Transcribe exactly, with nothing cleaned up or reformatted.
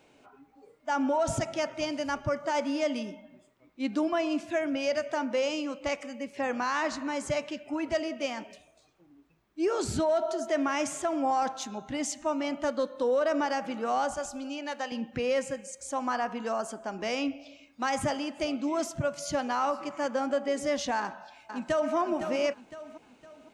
da moça que atende na portaria ali. E de uma enfermeira também, o técnico de enfermagem, mas é que cuida ali dentro. E os outros demais são ótimos, principalmente a doutora maravilhosa, as meninas da limpeza diz que são maravilhosas também, mas ali tem duas profissionais que estão dando a desejar. Então vamos ver...